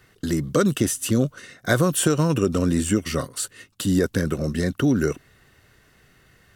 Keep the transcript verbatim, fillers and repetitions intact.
les bonnes questions avant de se rendre dans les urgences, qui atteindront bientôt leur